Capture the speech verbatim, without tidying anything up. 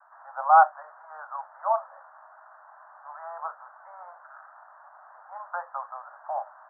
in the last eight years or beyond that to be able to see the impact of those reforms.